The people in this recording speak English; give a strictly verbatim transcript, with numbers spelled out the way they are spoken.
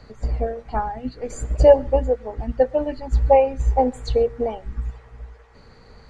His heritage is still visible in the village's place and street names.